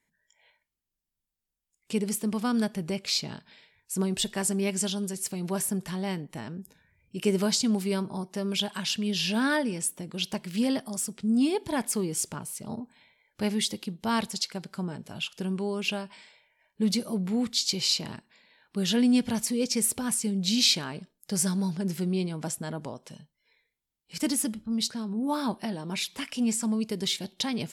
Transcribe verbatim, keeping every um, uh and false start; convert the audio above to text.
Kiedy występowałam na TEDxie z moim przekazem, jak zarządzać swoim własnym talentem, i kiedy właśnie mówiłam o tym, że aż mi żal jest tego, że tak wiele osób nie pracuje z pasją, pojawił się taki bardzo ciekawy komentarz, w którym było, że ludzie, obudźcie się, bo jeżeli nie pracujecie z pasją dzisiaj, to za moment wymienią was na roboty. I wtedy sobie pomyślałam, wow, Ela, masz takie niesamowite doświadczenie w